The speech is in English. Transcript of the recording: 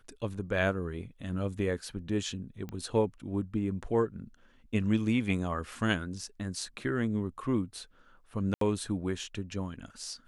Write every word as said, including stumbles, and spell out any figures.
of the battery and of the expedition, it was hoped would be important in relieving our friends and securing recruits from those who wished to join us.